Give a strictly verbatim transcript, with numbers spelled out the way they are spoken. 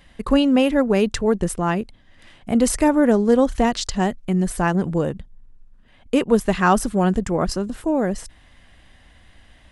The queen made her way toward this light and discovered a little thatched hut in the silent wood. It was the house of one of the dwarfs of the forest.